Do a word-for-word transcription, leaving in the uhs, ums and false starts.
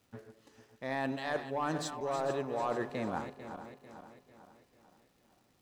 And at once blood and water came out.